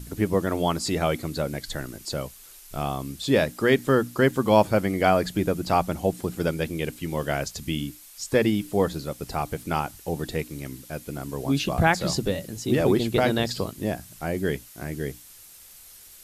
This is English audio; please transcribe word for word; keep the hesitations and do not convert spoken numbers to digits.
people are going to want to see how he comes out next tournament. So, um, so yeah, great for great for golf having a guy like Spieth up the top, and hopefully for them they can get a few more guys to be steady forces up the top, if not overtaking him at the number one spot. We should spot, practice so. a bit and see yeah, if we, we can get practice. the next one. Yeah, I agree. I agree.